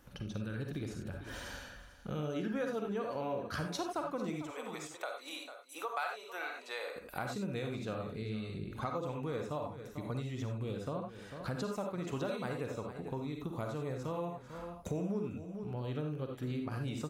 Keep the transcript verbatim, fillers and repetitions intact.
좀 전달을 해드리겠습니다. 어, 일부에서는요, 어, 간첩 사건 얘기 좀 해보겠습니다. 이, 이거 많이들 이제 아시는 내용이죠. 이, 과거 정부에서, 특히 권위주의 정부에서 간첩 사건이 조작이 많이 됐었고, 거기 그 과정에서 고문, 뭐 이런 것들이 많이 있었,